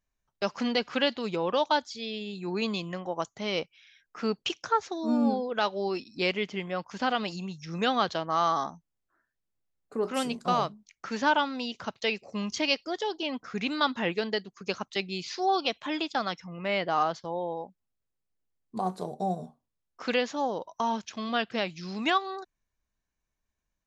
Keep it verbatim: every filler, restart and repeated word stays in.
야, 근데 그래도 여러 가지 요인이 있는 것 같아. 그 음, 피카소라고 예를 들면 그 사람은 이미 유명하잖아. 그렇지. 그러니까 어. 그 사람이 갑자기 공책에 끄적인 그림만 발견돼도 그게 갑자기 수억에 팔리잖아, 경매에 나와서. 맞아. 어. 그래서, 아, 정말 그냥 유명